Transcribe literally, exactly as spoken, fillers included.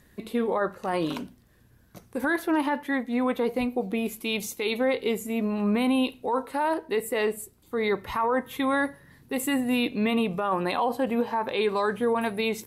Two are playing. The first one I have to review, which I think will be Steve's favorite, is the Mini Orca. This says for your power chewer. This is the mini bone. They also do have a larger one of these